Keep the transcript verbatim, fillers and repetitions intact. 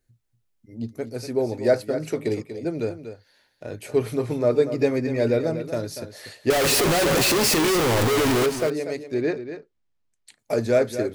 Gitmek nasip olmadı. Gerçi ben birçok yere gitmedim de. Yani Çorum'da bunlardan gidemediğim yerlerden bir tanesi. Ya işte ben şeyi seviyorum ama böyle yöresel yemekleri acayip seviyorum.